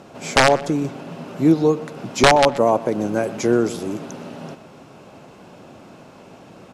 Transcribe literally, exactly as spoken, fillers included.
Shawty, you look jaw-dropping in that jersey.